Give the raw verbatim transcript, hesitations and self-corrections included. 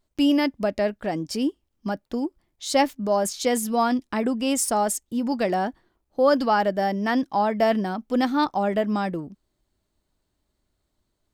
Peanut butter crunchy ಮತ್ತು Chefboss Schezwan ಅಡುಗೆ sauce ಇವುಗಳ ಹೋದ್ವಾರದ ನನ್ ಆರ್ಡರ್‌ನ ಪುನಃ ಆರ್ಡರ್ ಮಾಡು.